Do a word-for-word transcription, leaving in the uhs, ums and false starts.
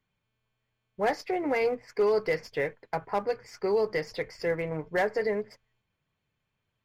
Western Wayne School District, a public school district serving residents